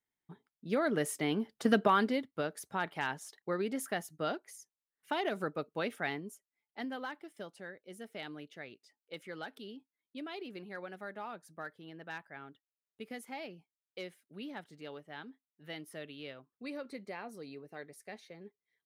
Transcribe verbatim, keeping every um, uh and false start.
You're listening to the Bonded Books podcast, where we discuss books, fight over book boyfriends, and the lack of filter is a family trait. If you're lucky, you might even hear one of our dogs barking in the background. Because hey, if we have to deal with them, then so do you. We hope to dazzle you with our discussion,